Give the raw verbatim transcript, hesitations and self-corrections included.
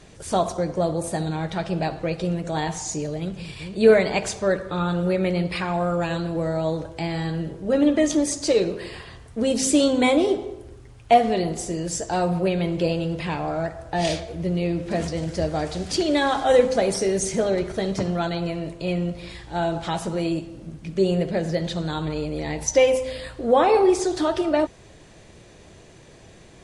Salzburg Global Seminar talking about breaking the glass ceiling. Mm-hmm. You're an expert on women in power around the world and women in business too. We've seen many evidences of women gaining power. Uh, the new president of Argentina, other places, Hillary Clinton running in, in uh, possibly being the presidential nominee in the United States. Why are we still talking about